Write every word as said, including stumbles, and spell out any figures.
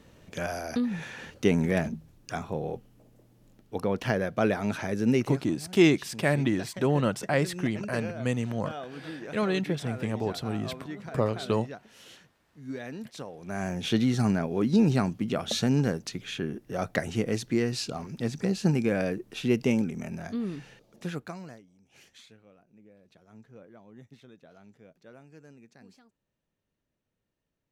个电影院，嗯、然后我跟我太太把两个孩子那天 cookies, cakes, candies, donuts, ice cream, and many more. You know the interesting thing about some of these products, though? 远走呢，实际上呢，我印象比较深的这个是要感谢 S B S 啊 ，S B S 那个世界电影里面呢，嗯，这是刚来移民时候了，那个贾樟柯让我认识了贾樟柯，贾樟柯的那个战。